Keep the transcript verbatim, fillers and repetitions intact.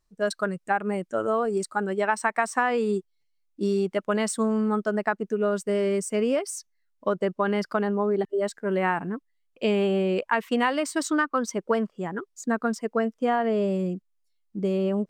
desconectarme de todo, y es cuando llegas a casa y, y te pones un montón de capítulos de series o te pones con el móvil ahí a scrollear, ¿no? Eh, al final eso es una consecuencia, ¿no? Es una consecuencia de, de un